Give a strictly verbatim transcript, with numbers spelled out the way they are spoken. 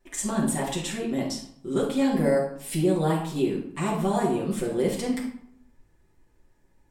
Six months after treatment, look younger, feel like you. Add volume for lift and